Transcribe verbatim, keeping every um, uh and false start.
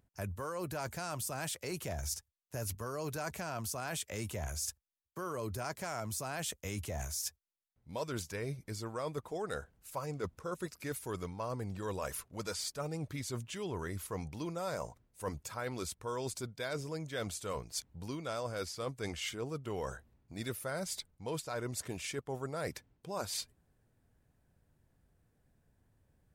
at burrow.com slash ACAST. That's burrow.com slash ACAST. burrow.com slash ACAST. Mother's Day is around the corner. Find the perfect gift for the mom in your life with a stunning piece of jewelry from Blue Nile. From timeless pearls to dazzling gemstones, Blue Nile has something she'll adore. Need it fast? Most items can ship overnight. Plus,